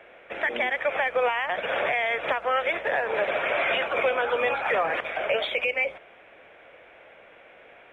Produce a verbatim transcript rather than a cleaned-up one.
Itaquera que eu pego lá, estavam é, avisando. Isso foi mais ou menos que hora? Eu cheguei na